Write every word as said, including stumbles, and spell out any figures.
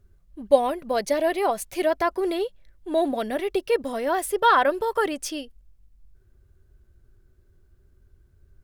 Bond ବଜାରରେ ଅସ୍ଥିରତାକୁ ନେଇ ମୋ ମନରେ ଟିକେ ଭୟ ଆସିବା ଆରମ୍ଭ କରିଛି।